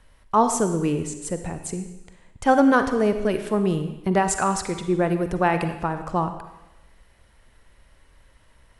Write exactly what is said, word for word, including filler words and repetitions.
Also, Louise, said Patsy, tell them not to lay a plate for me, and ask Oscar to be ready with the wagon at five o'clock.